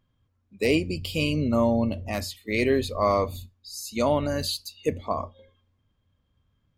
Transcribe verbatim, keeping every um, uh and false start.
They became known as creators of Zionist hip hop.